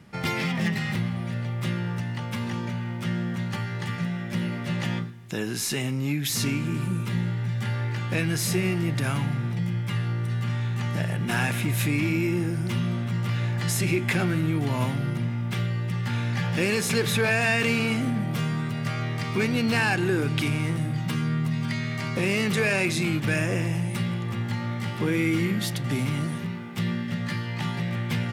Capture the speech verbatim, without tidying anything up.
There's a sin you see and a sin you don't. That knife you feel, see it coming you won't. And it slips right in when you're not looking, and drags you back where you used to be.